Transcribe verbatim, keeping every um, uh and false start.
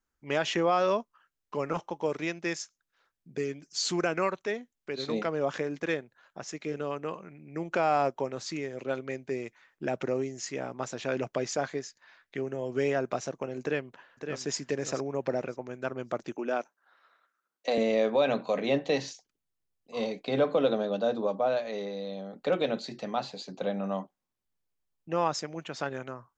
me ha llevado, conozco Corrientes de sur a norte, pero sí. nunca me bajé del tren, así que no, no, nunca conocí realmente la provincia, más allá de los paisajes que uno ve al pasar con el tren. No sé si tenés alguno para recomendarme en particular. Eh, bueno, Corrientes, eh, qué loco lo que me contaba de tu papá, eh, creo que no existe más ese tren, ¿o no? No, hace muchos años no.